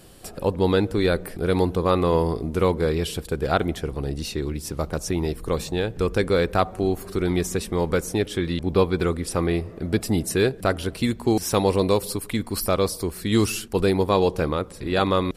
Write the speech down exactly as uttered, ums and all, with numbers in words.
Od momentu, jak remontowano drogę jeszcze wtedy Armii Czerwonej, dzisiaj ulicy Wakacyjnej w Krośnie, do tego etapu, w którym jesteśmy obecnie, czyli budowy drogi w samej Bytnicy. Także kilku samorządowców, kilku starostów już podejmowało temat. Ja mam